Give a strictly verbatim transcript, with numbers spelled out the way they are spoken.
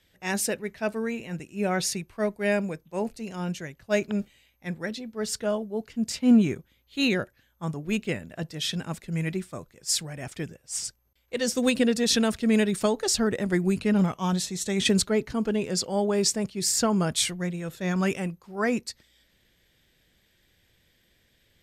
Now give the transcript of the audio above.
Asset Recovery and the E R C program with both DeAndre Clayton and Reggie Briscoe will continue here on the weekend edition of Community Focus right after this. It is the weekend edition of Community Focus, heard every weekend on our Odyssey stations. Great company as always. Thank you so much, radio family, and great